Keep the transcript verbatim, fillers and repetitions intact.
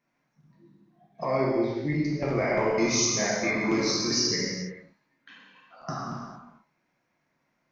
I was reading aloud each snap he was listening.